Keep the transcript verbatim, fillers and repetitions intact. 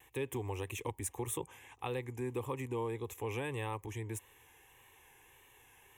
tytuł, może jakiś opis kursu, ale gdy dochodzi do jego tworzenia, później dys-